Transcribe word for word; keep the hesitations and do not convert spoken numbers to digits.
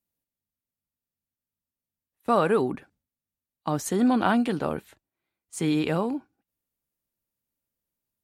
Förord av Simon Angeldorf, C E O,